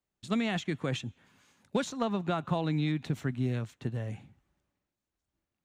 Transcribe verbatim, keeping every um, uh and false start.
Let me ask you a question. What's the love of God calling you to forgive today?